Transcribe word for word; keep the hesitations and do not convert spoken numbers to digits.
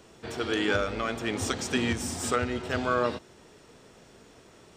To the uh, nineteen sixties Sony camera.